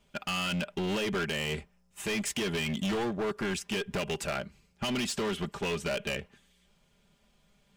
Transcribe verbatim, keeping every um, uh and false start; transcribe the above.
on Labor Day, Thanksgiving, your workers get double time? How many stores would close that day?